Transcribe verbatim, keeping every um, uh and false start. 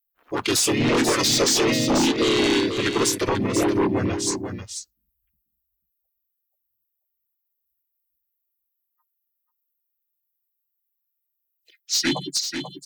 porque son muy buenas, son eh, películas de terror muy, muy buenas, buenas. Sí, sí.